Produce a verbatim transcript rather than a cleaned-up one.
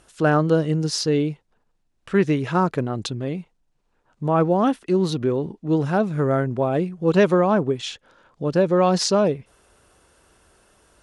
flounder in the sea, prithee hearken unto me. My wife Ilsebil will have her own way, whatever I wish, whatever I say.